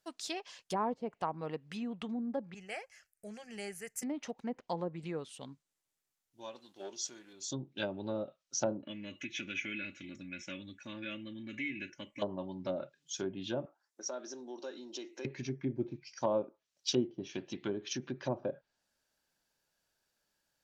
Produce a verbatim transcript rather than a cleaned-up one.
Ki gerçekten böyle bir yudumunda bile onun lezzetini çok net alabiliyorsun. Bu arada doğru söylüyorsun. Ya buna sen anlattıkça da şöyle hatırladım. Mesela bunu kahve anlamında değil de tatlı anlamında söyleyeceğim. Mesela bizim burada İncek'te küçük bir butik kahve şey keşfettik. Böyle küçük bir kafe.